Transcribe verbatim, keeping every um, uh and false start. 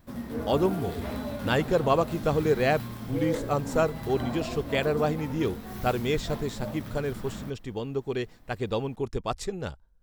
অদম্য নায়িকার বাবা কি তাহলে র‍্যাব, পুলিশ, আনসার ও নিজস্ব ক্যাডার বাহিনী দিয়েও তার মেয়ের সাথে শাকিব খানের ফষ্টিনষ্টি বন্ধ করে তাকে দমন করতে পারছেন না